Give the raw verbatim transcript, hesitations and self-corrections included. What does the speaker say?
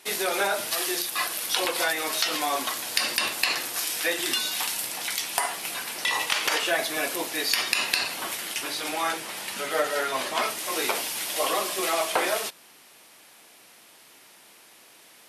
He's doing that. I'm just sauteing up some um, veggies. Shanks, we're going to cook this with some wine for a very, very long time. Probably, what, around two and a half, three hours.